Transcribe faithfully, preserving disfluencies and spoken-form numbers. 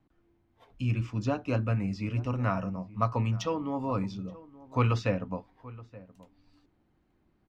I rifugiati albanesi ritornarono, ma cominciò un nuovo esodo, quello serbo.